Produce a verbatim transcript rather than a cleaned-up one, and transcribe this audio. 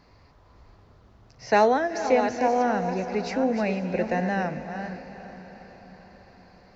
салам всем салам, я кричу моим братанам.